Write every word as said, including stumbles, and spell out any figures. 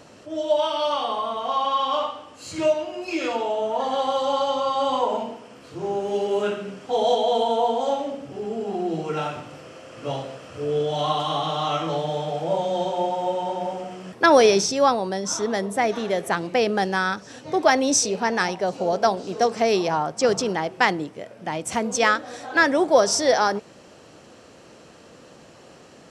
花汹涌，春风不浪，落花浓。那我也希望我们石门在地的长辈们啊，不管你喜欢哪一个活动，你都可以啊就近来办理个来参加。那如果是呃。